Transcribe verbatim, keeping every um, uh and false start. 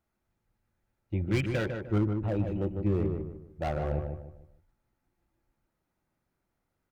The research group page looked good, by the way.